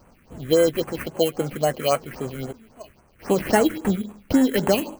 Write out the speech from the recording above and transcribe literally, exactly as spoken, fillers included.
very difficult to support them to not get off the system. For safety, two adults